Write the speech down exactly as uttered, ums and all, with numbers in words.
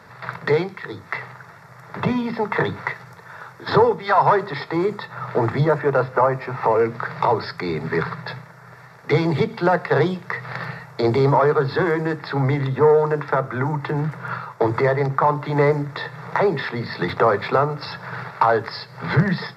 Den Krieg, diesen Krieg, so wie er heute steht und wie er für das deutsche Volk ausgehen wird. Den Hitlerkrieg, in dem eure Söhne zu Millionen verbluten und der den Kontinent, einschließlich Deutschlands, als Wüste